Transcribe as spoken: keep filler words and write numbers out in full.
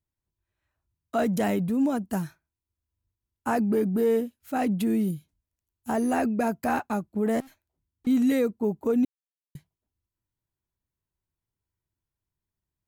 ọjà ìdúmọ̀tà àgbègbè fájuyì alágbàká àkúrẹ́ ilé kòkó ní